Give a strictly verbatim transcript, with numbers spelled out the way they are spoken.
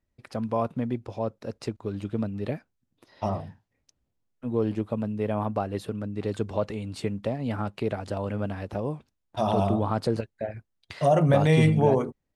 एक चंपावत में भी बहुत अच्छे गोलजू के मंदिर है। हाँ। गोलजू का मंदिर है, वहाँ बालेश्वर मंदिर है जो बहुत एंशियंट है, यहाँ के राजाओं ने बनाया था वो। हाँ तो तू हाँ। वहाँ चल सकता है। और मैंने बाकी एक वो हिंगला।